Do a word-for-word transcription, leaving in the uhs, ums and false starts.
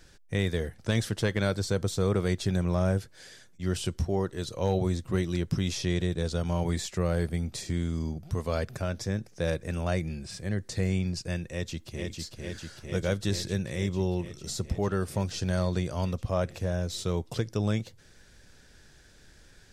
Hey there. Thanks for checking out this episode of H and M Live. Your support is always greatly appreciated, as I'm always striving to provide content that enlightens, entertains, and educates. Educate, educate, Look, I've just educate, enabled educate, supporter educate, functionality on the podcast, so click the link